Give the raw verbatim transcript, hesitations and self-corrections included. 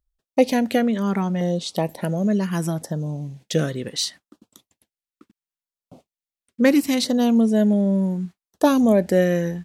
و کم کم این آرامش در تمام لحظاتمون جاری بشه. مدیتیشن امروزمون در مورد